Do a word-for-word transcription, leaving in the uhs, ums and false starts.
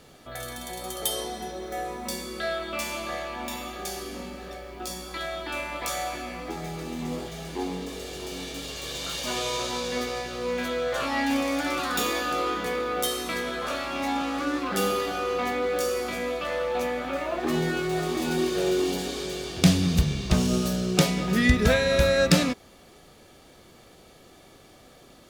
He'd head in